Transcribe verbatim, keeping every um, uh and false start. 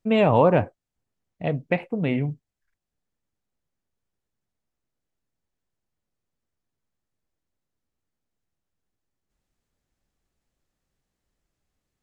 Meia hora é perto mesmo.